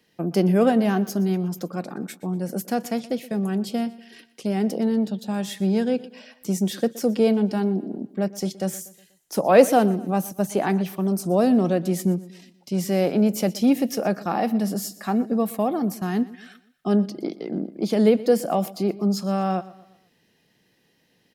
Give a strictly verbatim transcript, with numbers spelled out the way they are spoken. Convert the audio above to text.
Den Hörer in die Hand zu nehmen, hast du gerade angesprochen. Das ist tatsächlich für manche KlientInnen total schwierig, diesen Schritt zu gehen und dann plötzlich das zu äußern, was, was sie eigentlich von uns wollen oder diesen, diese Initiative zu ergreifen. Das ist, kann überfordernd sein. Und ich erlebe das auf die, unserer